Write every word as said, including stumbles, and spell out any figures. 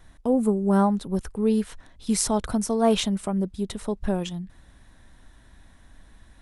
Overwhelmed with grief, he sought consolation from the beautiful Persian.